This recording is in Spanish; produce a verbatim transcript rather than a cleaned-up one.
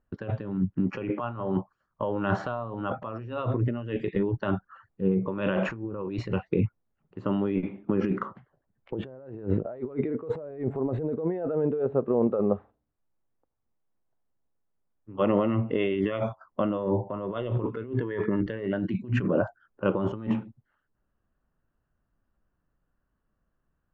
meterte un, un choripán o un, o un asado, una parrillada, porque no sé que te gustan eh, comer achura o vísceras que, que son muy, muy ricos. Muchas gracias. Hay cualquier cosa de información de comida, también te voy a estar preguntando. Bueno, bueno, eh, ya cuando, cuando vaya por Perú te voy a preguntar el anticucho para, para consumir.